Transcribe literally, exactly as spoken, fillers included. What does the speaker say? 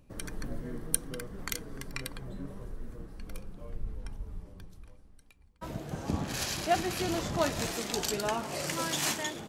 Ja bih si jednu školjčicu kupila.